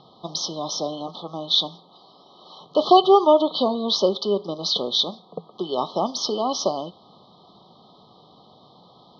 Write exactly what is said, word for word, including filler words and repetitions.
M C S A information. The Federal Motor Carrier Safety Administration, the F M C S A,